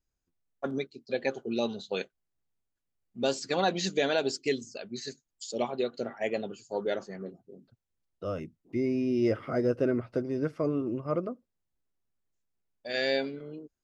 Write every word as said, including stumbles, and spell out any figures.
ميك تراكاته كلها نصايح. بس كمان ابي يوسف بيعملها بسكيلز. ابي يوسف الصراحه دي اكتر حاجه انا بشوفها هو بيعرف يعملها. طيب في حاجة تانية محتاج تضيفها النهاردة؟ أم،